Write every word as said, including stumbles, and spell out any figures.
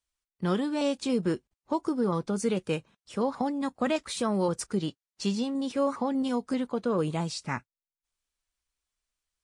ノルウェー中部、北部を訪れて標本のコレクションを作り、知人に標本に送ることを依頼した。